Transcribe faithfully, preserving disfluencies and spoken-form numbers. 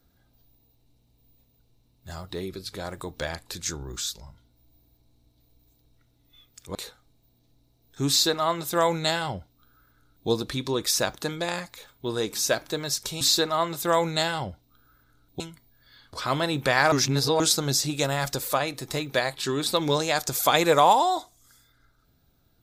Now David's got to go back to Jerusalem. What? Who's sitting on the throne now? Will the people accept him back? Will they accept him as king? Who's sitting on the throne now? How many battles in Jerusalem is he going to have to fight to take back Jerusalem? Will he have to fight at all?